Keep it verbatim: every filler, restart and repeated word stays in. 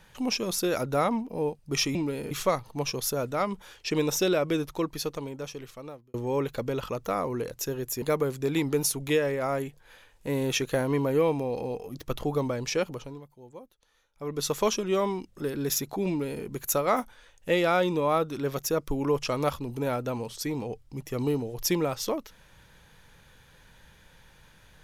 כמו שעושה אדם, או בשאיפה, כמו שעושה אדם, שמנסה לאבד את כל פיסות המידע שלפניו, בבואו לקבל החלטה או לייצר יצירה בהבדלים בין סוגי ה-איי איי שקיימים היום, או, או התפתחו גם בהמשך, בשנים הקרובות. אבל בסופו של יום, לסיכום בקצרה, איי איי נועד לבצע פעולות שאנחנו בני האדם עושים, או מתיימרים, או רוצים לעשות,